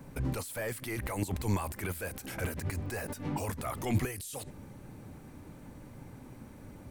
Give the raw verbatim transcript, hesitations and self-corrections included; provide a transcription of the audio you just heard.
Dat is vijf keer kans op tomaatcrevet. Red gedet. Horta compleet zot.